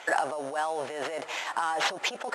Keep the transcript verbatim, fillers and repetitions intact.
of a well visit, uh, so people